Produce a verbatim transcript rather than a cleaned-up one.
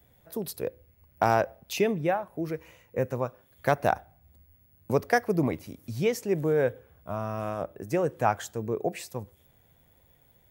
Отсутствие. А чем я хуже этого кота? Вот как вы думаете, если бы э, сделать так, чтобы общество